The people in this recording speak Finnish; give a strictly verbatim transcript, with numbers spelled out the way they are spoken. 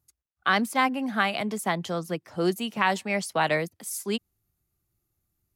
I'm snagging high-end essentials like cozy cashmere sweaters, sleek